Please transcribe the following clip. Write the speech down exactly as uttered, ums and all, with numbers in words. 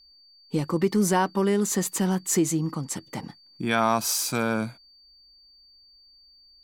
Jako by tu zápolil se zcela cizím konceptem. Já se...